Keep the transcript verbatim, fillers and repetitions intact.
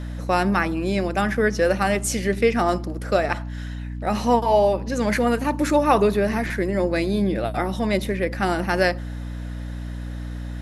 欢马莹莹，我当初是觉得她的气质非常的独特呀。然后就怎么说呢？她不说话，我都觉得她属于那种文艺女了。然后后面确实也看了她在